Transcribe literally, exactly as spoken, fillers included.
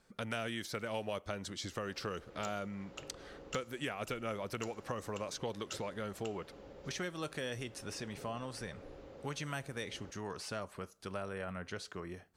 And now you've said it all my pens, which is very true. Um, but the, yeah, I don't know. I don't know what the profile of that squad looks like going forward. We should have a look ahead to the semi-finals then. What do you make of the actual draw itself with Delali and O'Driscoll? You